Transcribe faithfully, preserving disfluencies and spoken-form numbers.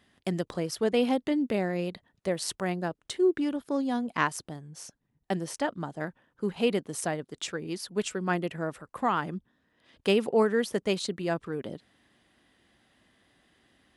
In the place where they had been buried, there sprang up two beautiful young aspens, and the stepmother, who hated the sight of the trees, which reminded her of her crime, gave orders that they should be uprooted.